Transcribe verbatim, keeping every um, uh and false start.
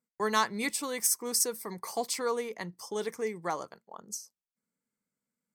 were not mutually exclusive from culturally and politically relevant ones.